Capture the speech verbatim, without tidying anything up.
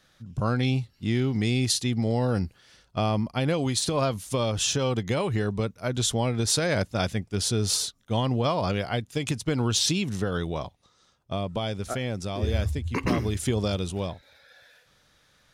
Bernie, you, me, Steve Moore, and um, I know we still have a show to go here, but I just wanted to say I, th- I think this has gone well. I mean, I think it's been received very well uh, by the fans, uh, Ollie. Yeah. I think you probably feel that as well.